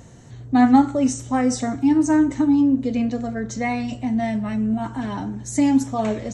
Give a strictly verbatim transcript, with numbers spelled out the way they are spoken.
My monthly supplies from Amazon coming, getting delivered today, and then my um, Sam's Club is